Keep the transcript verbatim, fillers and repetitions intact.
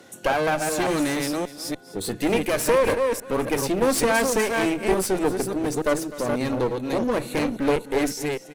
tal acciones, pues se tiene que hacer, porque si no se hace, entonces lo que tú me estás poniendo como ejemplo es